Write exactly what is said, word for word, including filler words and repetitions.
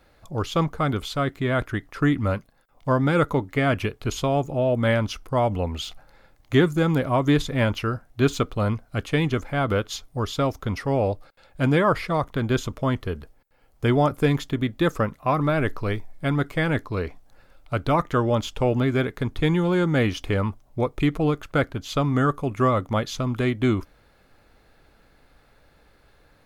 or some kind of psychiatric treatment, or a medical gadget to solve all man's problems. Give them the obvious answer, discipline, a change of habits, or self-control, and they are shocked and disappointed. They want things to be different automatically and mechanically. A doctor once told me that it continually amazed him what people expected some miracle drug might someday do.